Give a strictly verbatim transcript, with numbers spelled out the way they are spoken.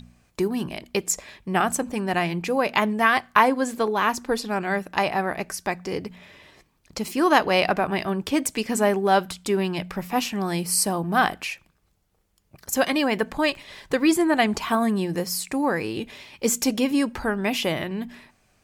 doing it. It's not something that I enjoy. And that I was the last person on earth I ever expected to feel that way about my own kids, because I loved doing it professionally so much. So anyway, the point, the reason that I'm telling you this story is to give you permission